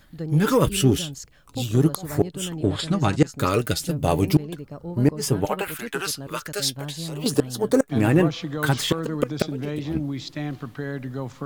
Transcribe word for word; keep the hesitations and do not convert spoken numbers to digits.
مےٚ گوٚو افسوس ز یورُک فورس اوس نہٕ واریاہ کال گژھنہٕ باوجود میٲنس واٹر فلٹرس وقتس پٮ۪ٹھ سروس دنس متعلق میانین خدشاتن پٮ۪ٹھ توجہ دِوان۔